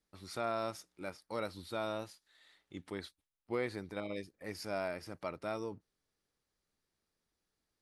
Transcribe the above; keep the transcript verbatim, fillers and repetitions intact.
las usadas, las horas usadas y pues puedes entrar a es- esa, ese apartado.